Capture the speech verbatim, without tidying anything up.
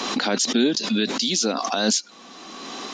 Wirklichkeitsbild wird diese als